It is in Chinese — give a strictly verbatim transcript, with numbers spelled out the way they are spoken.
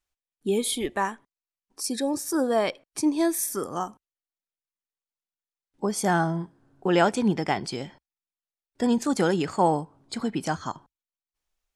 也许吧，其中四位今天死了。我想我了解你的感觉，等你坐久了以后就会比较好。